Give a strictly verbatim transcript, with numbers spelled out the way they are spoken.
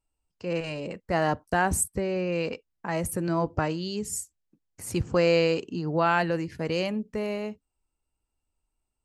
que te adaptaste a este nuevo país, si fue igual o diferente.